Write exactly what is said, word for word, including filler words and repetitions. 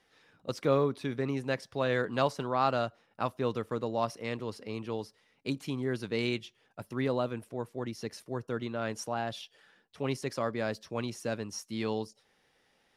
Let's go to Vinny's next player, Nelson Rada, outfielder for the Los Angeles Angels, eighteen years of age, a three eleven, four forty-six, four thirty-nine slash, twenty-six R B Is, twenty-seven steals.